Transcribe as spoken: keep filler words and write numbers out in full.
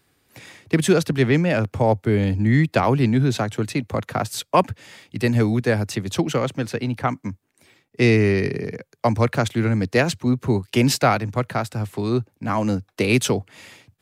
Det betyder også, at der bliver ved med at poppe nye daglige nyhedsaktualitet-podcasts op. I den her uge, der har T V to så også meldt sig ind i kampen øh, om podcastlytterne med deres bud på Genstart, en podcast, der har fået navnet Dato.